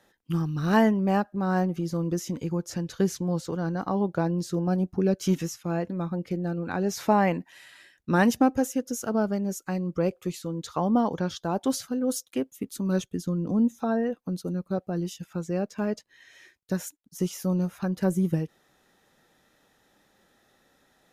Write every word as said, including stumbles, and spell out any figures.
normalen Merkmalen wie so ein bisschen Egozentrismus oder eine Arroganz, so manipulatives Verhalten machen Kinder nun alles fein. Manchmal passiert es aber, wenn es einen Break durch so ein Trauma oder Statusverlust gibt, wie zum Beispiel so einen Unfall und so eine körperliche Versehrtheit, dass sich so eine Fantasiewelt